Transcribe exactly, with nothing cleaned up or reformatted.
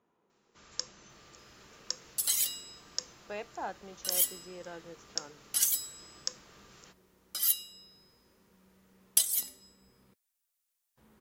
пеппа отмечает идеи разных стран.